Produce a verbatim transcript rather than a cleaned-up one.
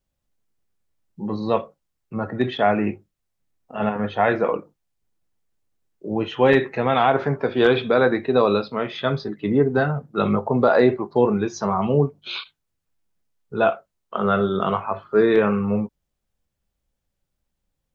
بالظبط. ما اكدبش عليك، انا مش عايز اقول. وشويه كمان، عارف انت في عيش بلدي كده ولا اسمه عيش شمس الكبير ده لما يكون بقى ايه في الفرن لسه معمول. لا، انا انا حرفيا